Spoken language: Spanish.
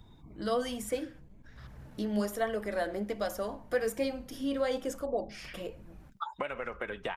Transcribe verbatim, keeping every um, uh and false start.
lo dice y muestran lo que realmente pasó, pero es que hay un giro ahí que es como que, Bueno, pero, pero ya,